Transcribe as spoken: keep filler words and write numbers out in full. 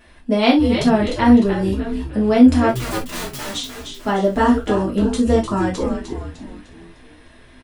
Then he turned angrily and went out by the back door into the garden.